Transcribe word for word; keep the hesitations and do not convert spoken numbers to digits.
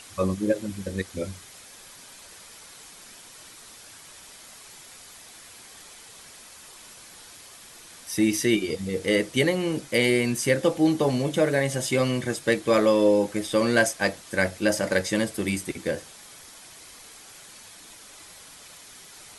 Cuando miras antes de reaccionar. Sí, sí, eh, eh, tienen eh, en cierto punto mucha organización respecto a lo que son las, atrac- las atracciones turísticas.